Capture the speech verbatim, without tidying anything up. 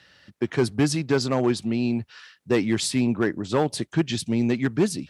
because busy doesn't always mean that you're seeing great results. It could just mean that you're busy.